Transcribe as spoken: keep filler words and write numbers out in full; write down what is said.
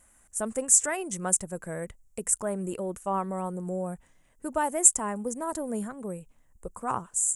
"Something strange must have occurred," exclaimed the old farmer on the moor, who by this time was not only hungry, but cross.